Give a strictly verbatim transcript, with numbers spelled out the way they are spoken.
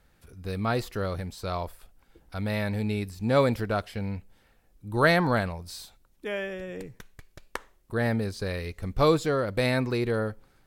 the maestro himself, a man who needs no introduction, Graham Reynolds. Yay! Graham is a composer, a band leader,